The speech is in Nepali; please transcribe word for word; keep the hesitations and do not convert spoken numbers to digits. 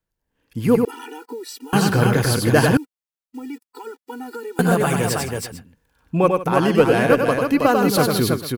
यो भाडाको स्मार्ट घरका सुविधाहरू मैले कल्पना गरेभन्दा बाहिर छन्। म ताली बजाएर बत्ती बाल्न सक्छु।